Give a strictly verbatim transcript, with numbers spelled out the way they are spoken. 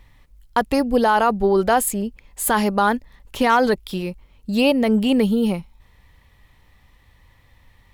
ਅਤੇ ਬੁਲਾਰਾ ਬੋਲਦਾ ਸੀ, ਸਾਹਿਬਾਨ, ਖਿਆਲ ਰੱਖੀਏ, ਯੇ ਨੰਗੀ ਨਹੀਂ ਹੈ.